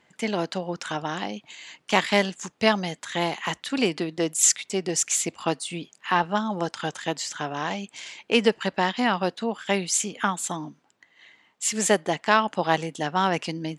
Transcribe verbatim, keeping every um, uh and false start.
Dès le retour au travail, car elle vous permettrait à tous les deux de discuter de ce qui s'est produit avant votre retrait du travail et de préparer un retour réussi ensemble. Si vous êtes d'accord pour aller de l'avant avec une